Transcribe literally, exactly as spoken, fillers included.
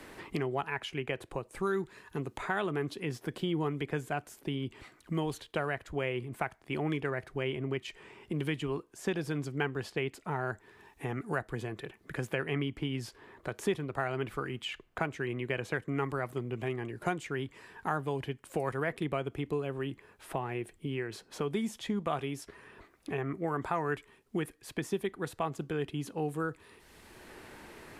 you know, what actually gets put through. And the Parliament is the key one because that's the most direct way, in fact, the only direct way in which individual citizens of member states are um, represented, because they're M E Ps that sit in the Parliament for each country, and you get a certain number of them depending on your country, are voted for directly by the people every five years. So these two bodies um, were empowered with specific responsibilities over